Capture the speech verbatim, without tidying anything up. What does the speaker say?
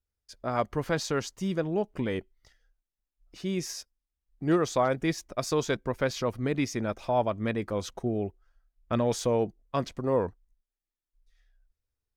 uh, Professor Stephen Lockley. He's neuroscientist, associate professor of medicine at Harvard Medical School, and also entrepreneur.